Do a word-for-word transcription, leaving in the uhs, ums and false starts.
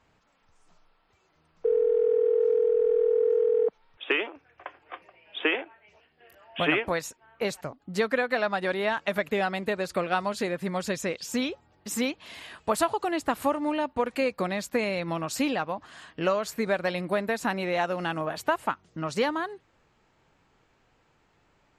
¿Sí? ¿Sí? Bueno, ¿sí? Pues esto. Yo creo que la mayoría efectivamente descolgamos y decimos ese sí. Sí, pues ojo con esta fórmula porque con este monosílabo los ciberdelincuentes han ideado una nueva estafa. Nos llaman